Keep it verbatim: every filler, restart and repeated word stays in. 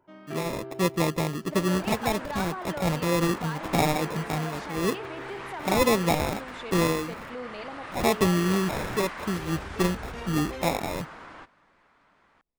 the creative identity, because when you talk about account- accountability and the tag and finding a group, part of that is helping you shift who you think you are.